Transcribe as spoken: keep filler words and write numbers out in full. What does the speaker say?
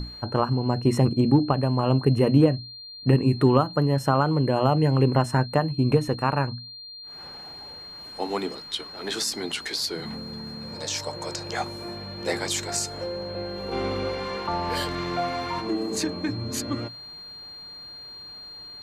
telah memaki sang ibu pada malam kejadian. Dan itulah penyesalan mendalam yang Lim rasakan hingga sekarang. 어머니 맞죠? 아니셨으면 좋겠어요. 내가 죽었거든요. 내가 죽였어요.